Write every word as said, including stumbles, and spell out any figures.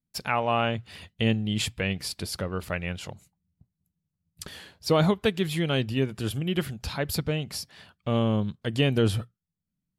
Ally, and niche banks Discover Financial. So I hope that gives you an idea that there's many different types of banks. Um, again, there's